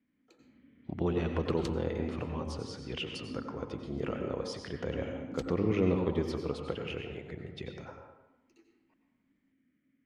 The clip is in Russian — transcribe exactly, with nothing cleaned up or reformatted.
Более подробная информация содержится в докладе Генерального секретаря, который уже находится в распоряжении Комитета.